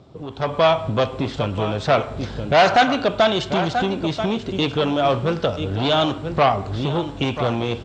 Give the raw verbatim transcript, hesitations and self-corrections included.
थप्पा बत्तीस रन जोड़ने साल राजस्थान के कप्तान स्टीव स्मिथ एक रन में आउट भेल तो रियान पराग एक रन में